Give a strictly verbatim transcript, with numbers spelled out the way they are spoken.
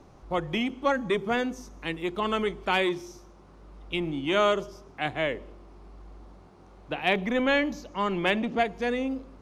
for deeper defense and economic ties in years ahead. The agreements on manufacturing